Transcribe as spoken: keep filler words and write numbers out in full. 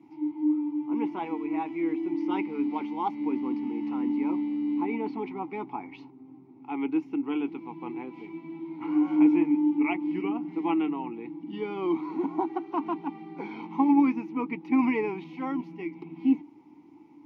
I'm deciding what we have here is some psycho who's watched Lost Boys one too many times, yo. How do you know so much about vampires? I'm a distant relative of Van Helsing. As in Dracula, the one and only. Yo. Homeboys are smoking too many of those sherm sticks. He's